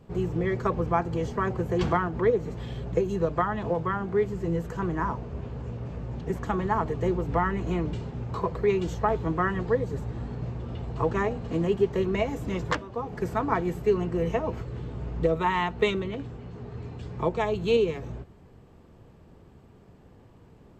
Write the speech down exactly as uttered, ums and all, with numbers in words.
These married couples about to get striped because they burn bridges. They either burning or burn bridges, and it's coming out. It's coming out that they was burning and creating strife and burning bridges. Okay? And they get their mask snatched the fuck off because somebody is still in good health. Divine feminine. Okay? Yeah.